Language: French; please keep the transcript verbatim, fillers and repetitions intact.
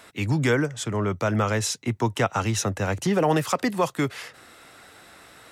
et Google, selon le palmarès Epocha Harris Interactive. Alors on est frappé de voir que